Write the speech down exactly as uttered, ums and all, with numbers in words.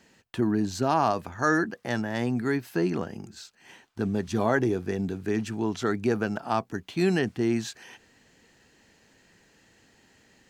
to resolve hurt and angry feelings. The majority of individuals are given opportunities